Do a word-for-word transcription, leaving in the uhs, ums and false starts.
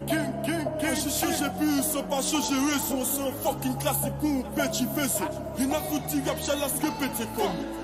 Gang, gang, gang, j'ai vu ça pas changer raison, c'est un fucking classique, mon petit vaisseau. Il n'a foutu gap, j'ai la sképété comme